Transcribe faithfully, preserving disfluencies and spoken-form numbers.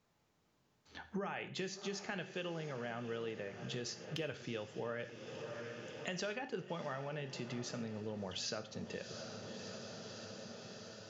Right. Just just kind of fiddling around really to just get a feel for it. And so I got to the point where I wanted to do something a little more substantive.